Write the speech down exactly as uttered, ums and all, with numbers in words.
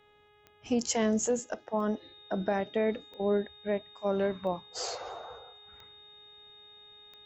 He chances upon a battered old red-collar box.